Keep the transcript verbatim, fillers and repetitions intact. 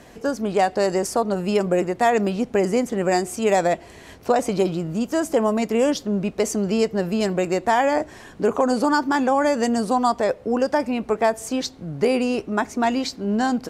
Megjithatë edhe sot në vijën bregdetare me gjithë prezencën e vranësirave thuajse gjatë gjithë ditës, termometri është mbi pesëmbëdhjetë në vijën bregdetare, ndërkohë në zonat malore dhe në zonat e ulëta kemi përkatësisht deri maksimalisht nëntë